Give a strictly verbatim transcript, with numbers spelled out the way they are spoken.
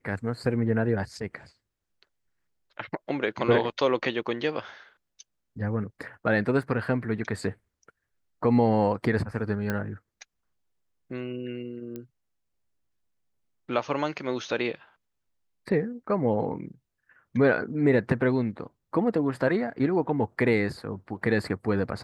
secas, ¿no? Ser millonario a secas. Hombre, con Pero, lo- todo lo que ello conlleva. ya bueno. Vale, entonces, por ejemplo, yo qué sé. ¿Cómo quieres hacerte millonario? Mm, la forma en que me gustaría. Sí, ¿cómo? Mira, mira, te pregunto, ¿cómo te gustaría? Y luego, ¿cómo crees o pu- crees que puede pasar?